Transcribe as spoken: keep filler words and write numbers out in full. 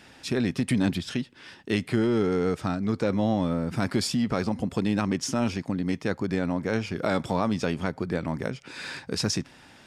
si elle était une industrie et que, euh, enfin, notamment, enfin, euh, que si, par exemple, on prenait une armée de singes et qu'on les mettait à coder un langage, à un programme, ils arriveraient à coder un langage. Euh, ça, c'est